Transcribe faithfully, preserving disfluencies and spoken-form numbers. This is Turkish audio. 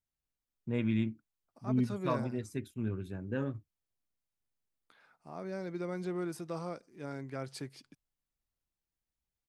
Ne bileyim, Abi tabii duygusal bir yani. destek sunuyoruz yani, değil mi? Abi yani bir de bence böylesi daha yani gerçek